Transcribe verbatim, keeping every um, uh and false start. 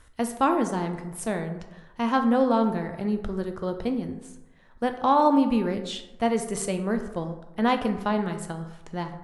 As far as I am concerned, I have no longer any political opinions. Let all me be rich, that is to say mirthful, and I confine myself to that.